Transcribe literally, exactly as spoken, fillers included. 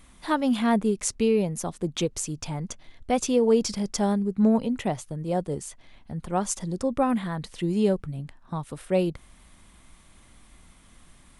Having had the experience of the gypsy tent, Betty awaited her turn with more interest than the others, and thrust her little brown hand through the opening, half afraid.